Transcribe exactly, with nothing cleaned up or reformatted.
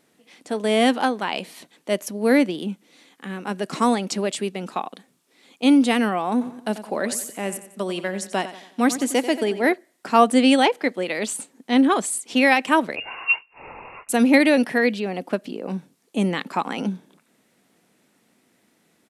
to live a life that's worthy um, of the calling to which we've been called. In general, of course, as believers, but more specifically, we're called to be life group leaders and hosts here at Calvary. So I'm here to encourage you and equip you in that calling.